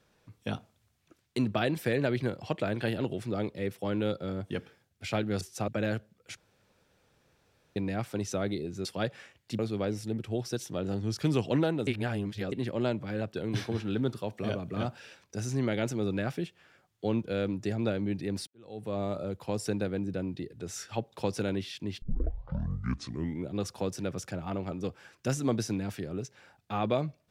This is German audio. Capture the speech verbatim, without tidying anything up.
Ja. In beiden Fällen habe ich eine Hotline, kann ich anrufen und sagen, ey Freunde, äh, yep. schalten wir das Zahl bei der genervt, wenn ich sage, ist es frei, die überweisen das Limit hochsetzen, weil sie sagen, das können sie auch online. Das ja, geht nicht online, weil habt ihr irgendeinen komischen Limit drauf, bla bla bla. Ja, ja. Das ist nicht mehr ganz immer so nervig. Und ähm, die haben da mit ihrem Spillover-Callcenter, wenn sie dann die, das Haupt-Callcenter nicht, nicht jetzt in irgendein anderes Callcenter, was keine Ahnung hat. So. Das ist immer ein bisschen nervig alles. Aber